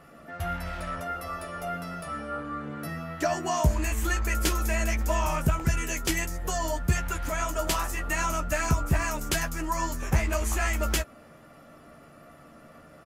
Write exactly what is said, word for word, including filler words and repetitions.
Go on and slip it to Xanax bars. I'm ready to get full. Fit the crown to wash it down. I'm downtown, snapping rules. Ain't no shame.